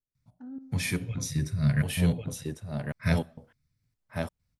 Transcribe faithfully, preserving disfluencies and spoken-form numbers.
我学过吉他，然后还